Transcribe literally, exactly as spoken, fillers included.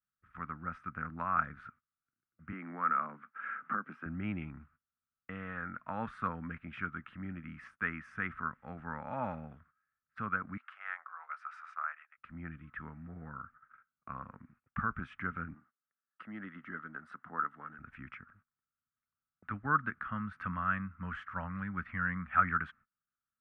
for the rest of their lives being one of purpose and meaning, and also making sure the community stays safer overall so that we can grow as a society and a community to a more um, purpose-driven, community-driven, and supportive one in the future. The word that comes to mind most strongly with hearing how you're just